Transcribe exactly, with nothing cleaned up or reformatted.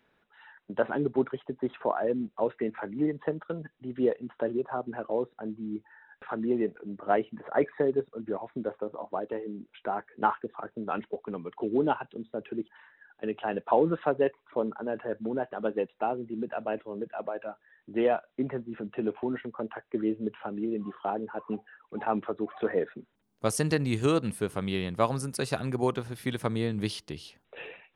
Das Angebot richtet sich vor allem aus den Familienzentren, die wir installiert haben, heraus an die Familien im Bereich des Eichsfeldes, und wir hoffen, dass das auch weiterhin stark nachgefragt und in Anspruch genommen wird. Corona hat uns natürlich eine kleine Pause versetzt von anderthalb Monaten, aber selbst da sind die Mitarbeiterinnen und Mitarbeiter sehr intensiv im telefonischen Kontakt gewesen mit Familien, die Fragen hatten, und haben versucht zu helfen. Was sind denn die Hürden für Familien? Warum sind solche Angebote für viele Familien wichtig?